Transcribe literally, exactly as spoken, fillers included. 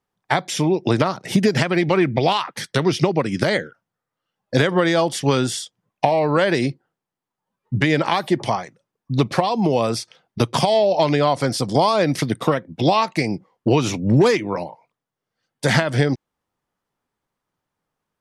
Absolutely not. He didn't have anybody to block. There was nobody there. And everybody else was already being occupied. The problem was the call on the offensive line for the correct blocking was way wrong. To have him